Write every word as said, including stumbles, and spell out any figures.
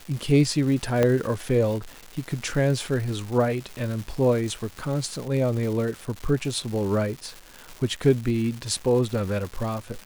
In case he retired or failed, he could transfer his right, and employees were constantly on the alert for purchasable rights, which could be disposed of at a profit.